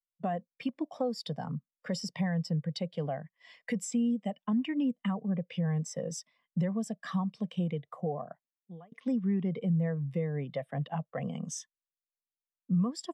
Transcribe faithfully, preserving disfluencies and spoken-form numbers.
But people close to them, Chris's parents in particular, could see that underneath outward appearances, there was a complicated core, likely rooted in their very different upbringings. Most of